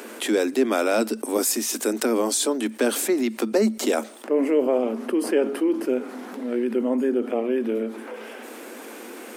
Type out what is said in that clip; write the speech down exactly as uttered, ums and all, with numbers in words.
Tu as des malades. Voici cette intervention du père Philippe Beitia. Bonjour à tous et à toutes. On m'avait demandé de parler de,